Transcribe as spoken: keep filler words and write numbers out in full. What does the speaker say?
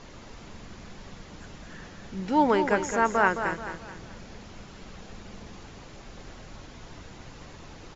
Думай, как собака.